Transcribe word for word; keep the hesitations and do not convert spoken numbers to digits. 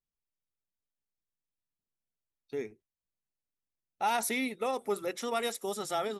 Sí. Ah, sí, no, pues he hecho varias cosas, ¿sabes?